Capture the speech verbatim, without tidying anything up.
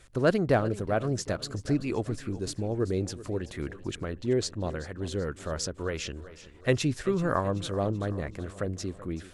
The letting down of the rattling steps completely overthrew the small remains of fortitude which my dearest mother had reserved for our separation, and she threw her arms around my neck in a frenzy of grief.